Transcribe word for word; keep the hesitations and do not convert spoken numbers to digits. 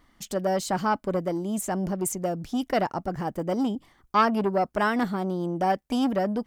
ಮಹಾರಾಷ್ಟ್ರದ ಶಹಾಪುರದಲ್ಲಿ ಸಂಭವಿಸಿದ ಭೀಕರ ಅಪಘಾತದಲ್ಲಿ ಆಗಿರುವ ಪ್ರಾಣಹಾನಿಯಿಂದ ತೀವ್ರ ದುಃಖ